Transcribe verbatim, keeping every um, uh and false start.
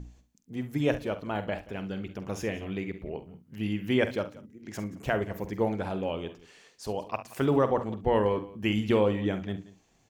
vi vet ju att de är bättre än den mittenplaceringen de ligger på. Vi vet ju att liksom, Carrick har fått igång det här laget. Så att förlora bort mot Borough, det gör ju egentligen